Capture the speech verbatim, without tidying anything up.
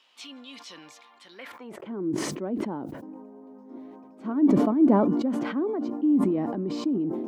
eighteen newtons to lift these cans straight up. Time to find out just how much easier a machine